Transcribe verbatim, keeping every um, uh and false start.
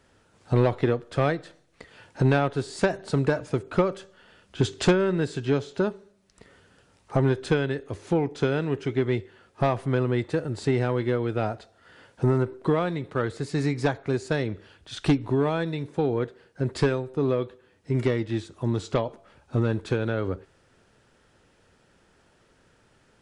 and lock it up tight. And now to set some depth of cut, just turn this adjuster. I'm going to turn it a full turn, which will give me half a millimetre, and see how we go with that. And then the grinding process is exactly the same. Just keep grinding forward until the lug engages on the stop, and then turn over.